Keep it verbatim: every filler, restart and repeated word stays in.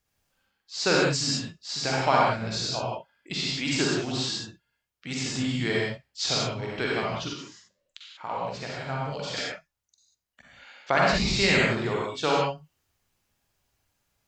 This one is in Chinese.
甚至是在患难的时候一起彼此扶持，彼此立约，成为对方的祝福。好，我们先来看默想。凡进现有的友谊中，